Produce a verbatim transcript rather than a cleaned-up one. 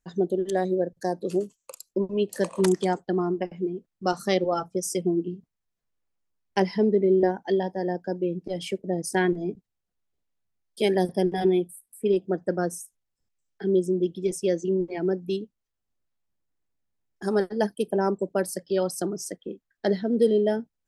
रहमतुल्लाहि व बरकातुहू। उम्मीद करती हूँ कि आप तमाम बहनें बखैर व आफियत से होंगी। अल्हम्दुलिल्लाह, अल्लाह ताला का बेइंतहा शुक्र एहसान है कि अल्लाह ताला ने फिर एक मरतबा हमें ज़िंदगी जैसी अजीम नेमत दी, हम अल्लाह के कलाम को पढ़ सके और समझ सके। अल्हम्दुलिल्लाह,